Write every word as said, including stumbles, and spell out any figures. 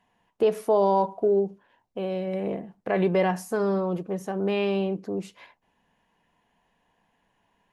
ter foco, para liberação de pensamentos.